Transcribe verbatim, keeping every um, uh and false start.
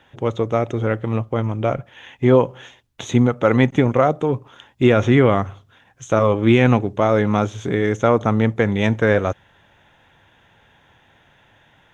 puestos datos, ¿será que me los pueden mandar? Y yo, si me permite un rato, y así va. He estado bien ocupado y más, eh, he estado también pendiente de las